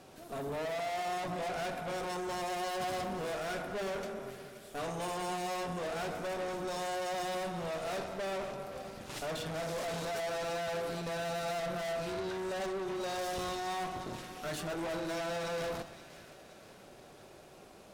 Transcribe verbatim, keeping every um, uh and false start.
الله أكبر الله أكبر الله أكبر الله أكبر أشهد أن لا إله إلا الله أشهد أن لا